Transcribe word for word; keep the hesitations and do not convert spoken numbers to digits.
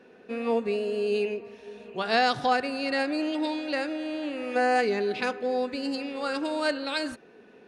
مبين وآخرين منهم لما يلحقوا بهم وهو العزيز